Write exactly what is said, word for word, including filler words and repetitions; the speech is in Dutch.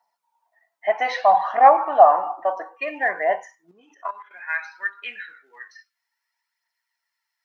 Het is van groot belang dat de kinderwet niet overhaast wordt ingevoerd.